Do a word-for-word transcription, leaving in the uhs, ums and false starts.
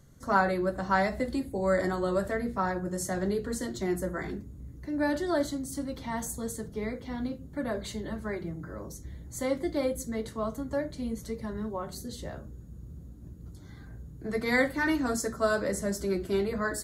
Cloudy with a high of fifty-four and a low of thirty-five with a seventy percent chance of rain. Congratulations to the cast list of Garrett County production of Radium Girls. Save the dates May twelfth and thirteenth to come and watch the show. The Garrett County Hosta Club is hosting a Candy Hearts